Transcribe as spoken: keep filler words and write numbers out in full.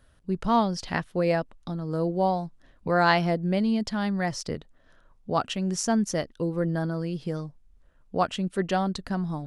We paused halfway up on a low wall, where I had many a time rested, watching the sunset over Nunneley Hill, watching for John to come home.